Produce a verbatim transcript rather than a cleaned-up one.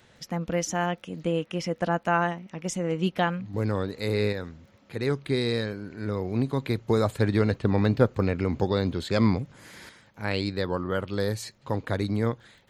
esta empresa, de qué se trata, a qué se dedican. Bueno, eh, creo que lo único que puedo hacer yo en este momento es ponerle un poco de entusiasmo y devolverles con cariño